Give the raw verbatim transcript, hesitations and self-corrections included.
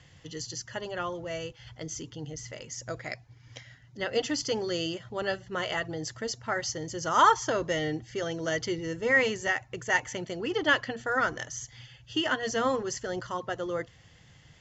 is just cutting it all away and seeking his face. Okay. Now, interestingly, one of my admins, Chris Parsons, has also been feeling led to do the very exact, exact same thing. We did not confer on this. He, on his own, was feeling called by the Lord